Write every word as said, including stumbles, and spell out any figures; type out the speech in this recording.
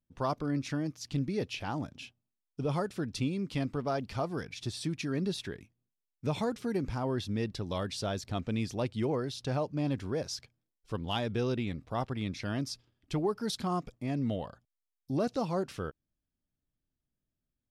Proper insurance can be a challenge. The Hartford team can provide coverage to suit your industry. The Hartford empowers mid to large-size companies like yours to help manage risk, from liability and property insurance to workers' comp and more. Let The Hartford